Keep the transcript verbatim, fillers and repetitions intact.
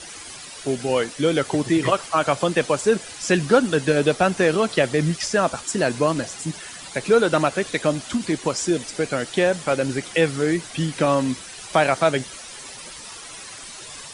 Oh boy. Là, le côté rock francophone était possible. C'est le gars de, de, de Pantera qui avait mixé en partie l'album, asti. Fait que là, là, dans ma tête, c'était comme tout est possible. Tu peux être un keb, faire de la musique heavy, puis comme faire affaire avec